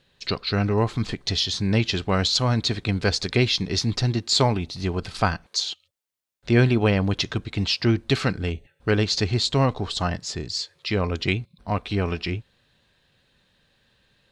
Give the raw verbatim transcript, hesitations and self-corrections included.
structure and are often fictitious in nature, whereas scientific investigation is intended solely to deal with the facts. The only way in which it could be construed differently relates to historical sciences, geology, archaeology,